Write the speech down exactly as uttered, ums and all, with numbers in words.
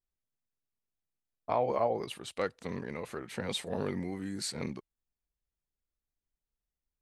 I'll I'll always respect them, you know, for the Transformers movies and